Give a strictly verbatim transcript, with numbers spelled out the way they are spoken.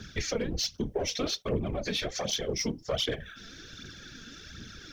diferents propostes per a una mateixa fase o subfase.